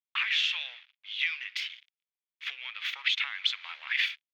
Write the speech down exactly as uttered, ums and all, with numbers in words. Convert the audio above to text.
I saw unity for one of the first times in my life.